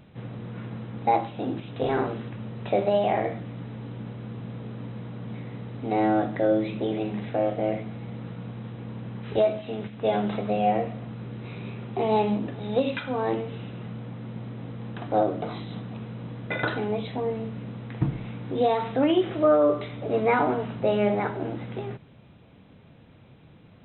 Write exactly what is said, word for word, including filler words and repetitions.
That sinks down to there. Now it goes even further. It sinks down to there. And this one floats. And this one, yeah, three float, and that one's there, and that one's there.